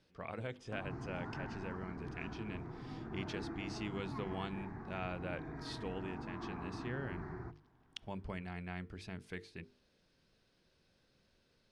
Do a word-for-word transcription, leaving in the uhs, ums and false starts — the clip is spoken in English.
product that uh, catches everyone's attention, and H S B C was the one uh, that stole the attention this year, and one point nine nine percent fixed in